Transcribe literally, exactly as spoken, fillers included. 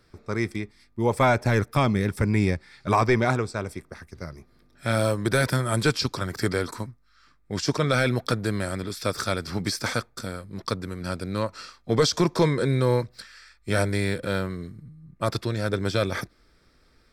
الطريفي بوفاة هاي القامة الفنية العظيمة. أهلا وسهلا فيك بحكي ثاني. آه بداية عن جد شكرا كتير لكم، وشكرا لهاي المقدمة عن الأستاذ خالد، هو بيستحق مقدمة من هذا النوع، وبشكركم إنه يعني أعطتوني هذا المجال لحتى